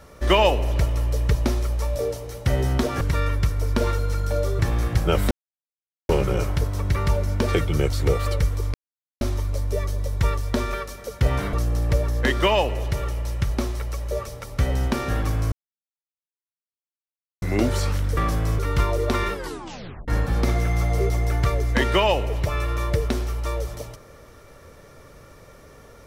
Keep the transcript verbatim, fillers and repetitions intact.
Go! Now, f on now. Take the next left. Hey, go! Moves. Hey, go!